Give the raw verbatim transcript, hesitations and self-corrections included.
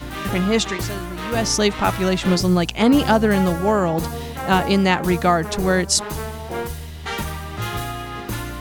American history says the U S slave population was unlike any other in the world uh, in that regard, to where it's